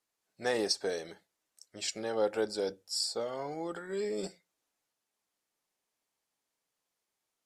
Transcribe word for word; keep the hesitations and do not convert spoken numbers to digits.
Neiespējami. Viņš nevar redzēt cauri...